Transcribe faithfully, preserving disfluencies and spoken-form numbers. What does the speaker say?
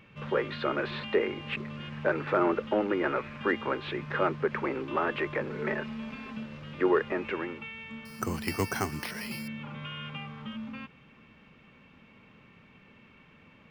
Place on a stage, and found only in a frequency caught between logic and myth. You were entering Código Country.